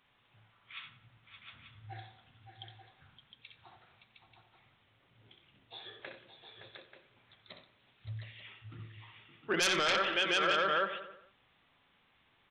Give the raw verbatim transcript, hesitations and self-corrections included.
Remember, remember, remember